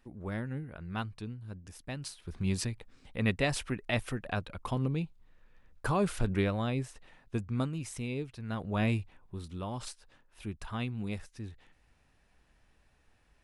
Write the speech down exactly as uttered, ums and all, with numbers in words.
Werner and Manton had dispensed with music in a desperate effort at economy. Kauf had realised that money saved in that way was lost through time wasted